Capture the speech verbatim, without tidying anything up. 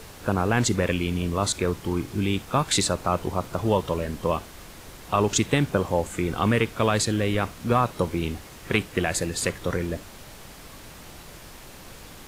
aikana Länsi-Berliiniin laskeutui yli kaksisataatuhatta huoltolentoa, aluksi Tempelhofiin amerikkalaiselle ja Gatowiin brittiläiselle sektorille.